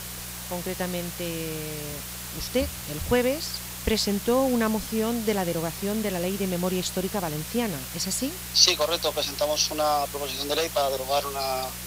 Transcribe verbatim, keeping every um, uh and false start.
Concretamente, usted, el jueves, presentó una moción de la derogación de la Ley de Memoria Histórica Valenciana, ¿es así? Sí, correcto. Presentamos una proposición de ley para derogar una